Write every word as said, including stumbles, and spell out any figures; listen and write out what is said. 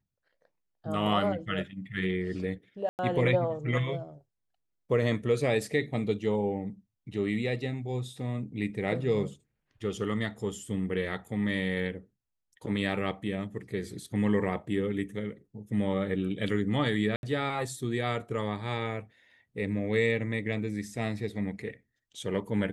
No, me Ah, ya. parece increíble. Y Claro, por no, no, ejemplo, no. por ejemplo, sabes que cuando yo, yo vivía allá en Boston, literal, yo, Ujú. yo solo me acostumbré a comer comida rápida, porque es, es como lo rápido, literal, como el, el ritmo de vida ya, estudiar, trabajar, eh, moverme grandes distancias, como que solo comer